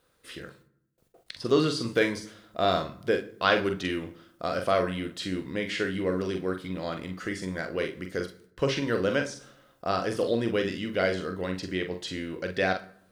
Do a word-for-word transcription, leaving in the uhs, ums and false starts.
here. So those are some things um, that I would do uh, if I were you, to make sure you are really working on increasing that weight, because pushing your limits uh, is the only way that you guys are going to be able to adapt